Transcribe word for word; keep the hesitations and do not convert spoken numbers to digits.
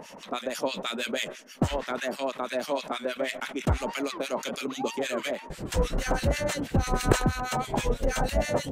J de J de B, J de J de J de B. Aquí están los peloteros que todo el mundo quiere ver.